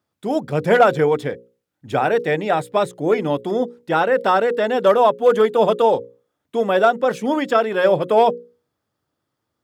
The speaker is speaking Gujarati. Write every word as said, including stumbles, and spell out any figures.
તું ગધેડા જેવો છે. જ્યારે તેની આસપાસ કોઈ નહોતું ત્યારે તારે તેને દડો આપવો જોઈતો હતો. તું મેદાન પર શું વિચારી રહ્યો હતો?